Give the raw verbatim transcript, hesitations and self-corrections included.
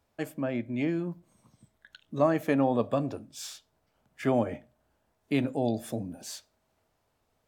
Life made new, life in all abundance, joy in all fullness.